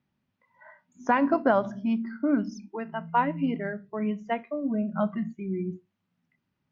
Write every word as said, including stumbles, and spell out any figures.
Sanko Bielski cruised with a five-hitter for his second win of the series.